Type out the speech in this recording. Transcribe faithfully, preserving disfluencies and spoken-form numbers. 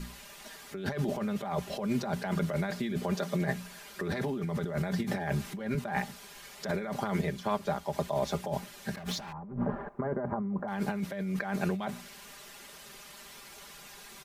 หรือให้บุคคลดังกล่าวพ้นจากการปฏิบัติหน้าที่หรือพ้นจากตำแหน่งหรือให้ผู้อื่นมาปฏิบัติหน้าที่แทนเว้นแต่จะได้รับความเห็นชอบจากกกต.ซะก่อนนะครับสามไม่กระทำการอันเป็นการอนุมัติ